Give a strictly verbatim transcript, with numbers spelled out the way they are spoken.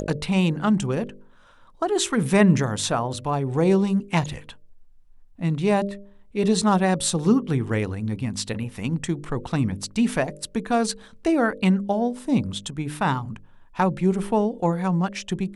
attain unto it, let us revenge ourselves by railing at it. And yet, it is not absolutely railing against anything to proclaim its defects, because they are in all things to be found, how beautiful or how much to be